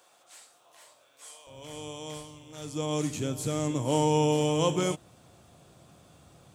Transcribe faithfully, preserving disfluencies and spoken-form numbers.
نذار که تنها